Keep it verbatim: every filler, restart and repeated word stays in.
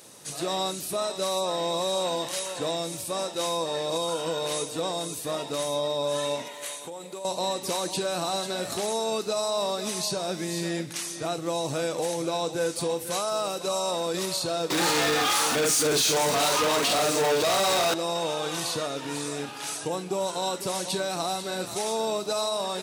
جان فدا جان فدا جان فدا کن دعا تا که همه خدایی شویم، در راه اولاد تو فدایی شویم، مثل شهدا کربلایی شویم. کن دعا تا که همه خدایی